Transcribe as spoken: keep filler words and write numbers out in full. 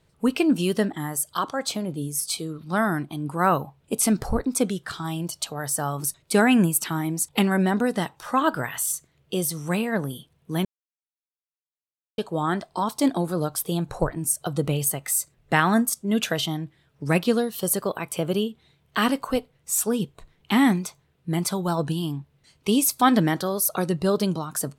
We can view them as opportunities to learn and grow. It's important to be kind to ourselves during these times and remember that progress is rarely linear. The Magic Wand often overlooks the importance of the basics: balanced nutrition, regular physical activity, adequate sleep, and mental well-being. These fundamentals are the building blocks of